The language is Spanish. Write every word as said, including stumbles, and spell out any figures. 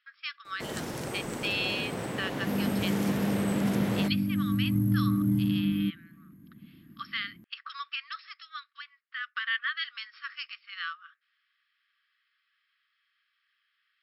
hacía como en los setenta, casi ochenta. En ese momento, eh, o sea, es como que no se tuvo en cuenta para nada el mensaje que se daba.